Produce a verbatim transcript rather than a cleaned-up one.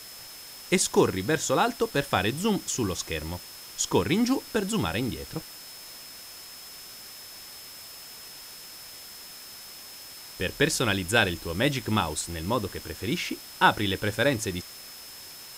e scorri verso l'alto per fare zoom sullo schermo. Scorri in giù per zoomare indietro. Per personalizzare il tuo Magic Mouse nel modo che preferisci, apri le preferenze di